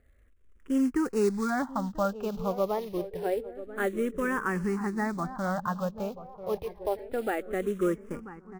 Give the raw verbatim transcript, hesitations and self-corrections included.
কিন্তু এইবোৰৰ সম্পৰ্কে ভগৱান বুদ্ধই আজিৰ পৰা আঢ়ৈ হাজাৰ বছৰৰ আগতে অতি স্পষ্ট বাৰ্তা দি গৈছে।